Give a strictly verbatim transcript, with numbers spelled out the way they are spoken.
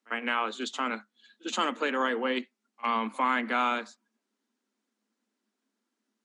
right now is just trying to just trying to play the right way, um, find guys.